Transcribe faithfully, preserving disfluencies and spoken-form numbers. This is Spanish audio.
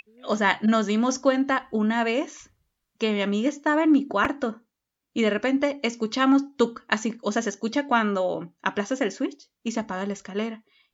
O sea, nos dimos cuenta una vez que mi amiga estaba en mi cuarto y de repente escuchamos tuc, así, o sea, se escucha cuando aplastas el switch y se apaga la escalera.